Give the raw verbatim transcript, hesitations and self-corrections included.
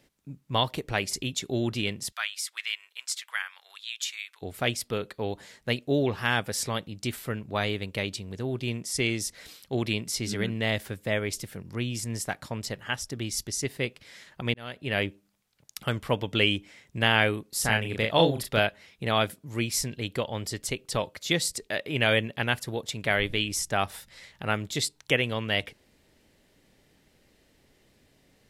marketplace, each audience base within Instagram or YouTube or Facebook, or they all have a slightly different way of engaging with audiences. Audiences mm-hmm. are in there for various different reasons. That content has to be specific. I mean, I, you know, I'm probably now sounding a bit old, but, you know, I've recently got onto TikTok just, uh, you know, and, and after watching Gary Vee's stuff, and I'm just getting on there